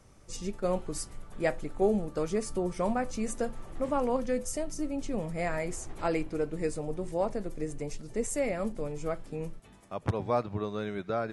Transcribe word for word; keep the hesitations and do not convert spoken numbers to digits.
de Campos e aplicou multa ao gestor João Batista no valor de oitocentos e vinte e um reais. A leitura do resumo do voto é do presidente do T C E, Antônio Joaquim. Aprovado por unanimidade.